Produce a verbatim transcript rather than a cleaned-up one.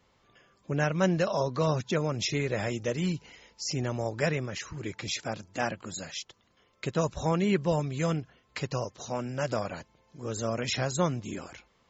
هنرمند آگاه جوان شیر حیدری سینماگر مشهور کشور درگذشت. کتابخانه بامیان کتابخوان ندارد. گزارش از آن دیار.